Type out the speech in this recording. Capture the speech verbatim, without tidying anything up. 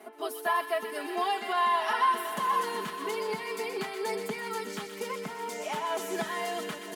Пуста, как и мой паспорт. Меня, меня на девочек кидает. Я знаю,